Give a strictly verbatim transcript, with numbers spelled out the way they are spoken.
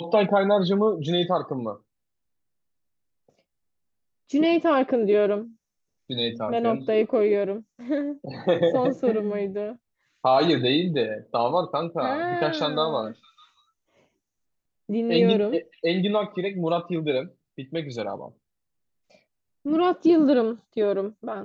Oktay Kaynarca mı, Cüneyt Arkın mı? Cüneyt Arkın diyorum. Cüneyt Ben Arkın. Oktay'ı koyuyorum. Son soru muydu? Hayır değil de. Daha var kanka. Birkaç tane daha Ha, var. Engin, dinliyorum. E- Engin Akyürek, Murat Yıldırım. Bitmek üzere ama. Murat Yıldırım diyorum ben.